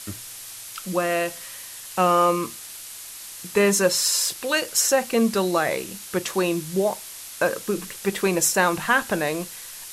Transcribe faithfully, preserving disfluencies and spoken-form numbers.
where um, there's a split-second delay between what uh, between a sound happening